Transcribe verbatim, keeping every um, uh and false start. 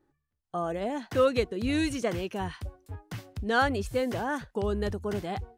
あれ、トゲとユージじゃねえか。何してんだこんなところで。